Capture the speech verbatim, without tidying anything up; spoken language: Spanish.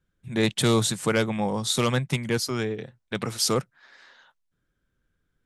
De hecho, si fuera como solamente ingreso de, de profesor,